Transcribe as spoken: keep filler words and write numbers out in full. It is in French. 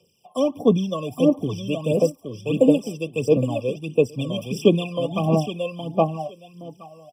Un produit dans les fêtes que je déteste, je déteste, je déteste le manger, je déteste le manger, nutritionnellement parlant, nutritionnellement parlant.